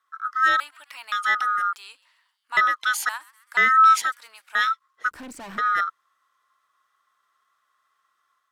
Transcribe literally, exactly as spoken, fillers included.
फोथायनाय जादोंमोन दि मार्केसआ गावनि साख्रिनिफ्राय होखारजाहोगोन।